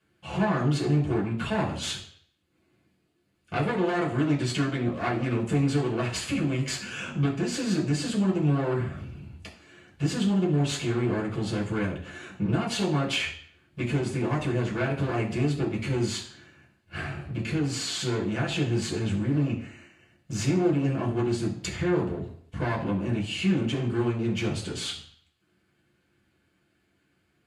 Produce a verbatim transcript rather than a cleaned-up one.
harms an important cause. I've read a lot of really disturbing, you know, things over the last few weeks, but this is this is one of the more this is one of the more scary articles I've read. Not so much because the author has radical ideas, but because because uh, Yasha has has really zeroed in on what is a terrible problem and a huge and growing injustice.